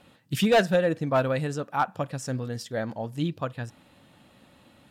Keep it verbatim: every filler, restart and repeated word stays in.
If you guys have heard anything, by the way, hit us up at Podcast Assemble on Instagram or the podcast